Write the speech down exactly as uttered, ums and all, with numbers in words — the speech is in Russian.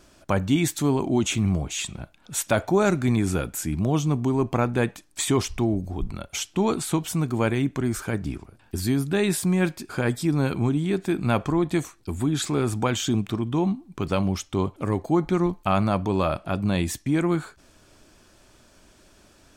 подействовало очень мощно. С такой организацией можно было продать все, что угодно, что, собственно говоря, и происходило. «Звезда и смерть» Хоакина Мурриеты, напротив, вышла с большим трудом, потому что рок-оперу, а она была одна из первых,